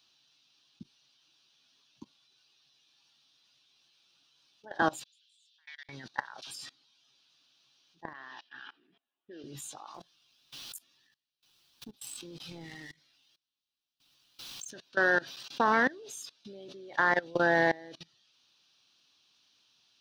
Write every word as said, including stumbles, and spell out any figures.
What else is inspiring about that, um, who we saw? Let's see here. So for farms, maybe I would